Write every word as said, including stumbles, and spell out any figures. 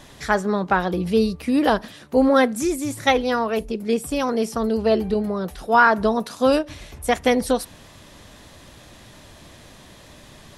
écrasement par les véhicules. Au moins dix Israéliens auraient été blessés. On est sans nouvelles d'au moins trois d'entre eux. Certaines sources